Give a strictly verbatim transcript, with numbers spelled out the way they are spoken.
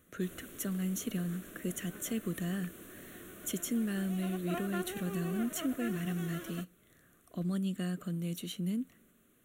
불특정한 시련 그 자체보다 지친 마음을 위로해 주러 나온 친구의 말 한마디, 어머니가 건네주시는